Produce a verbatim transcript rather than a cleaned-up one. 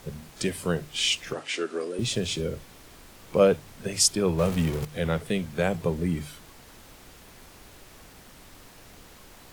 a different structured relationship, but they still love you. And I think that belief